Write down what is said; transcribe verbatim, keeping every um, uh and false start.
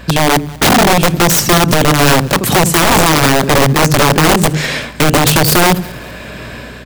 Je, comme je pense faire de la pop française, à la base de la base, des chansons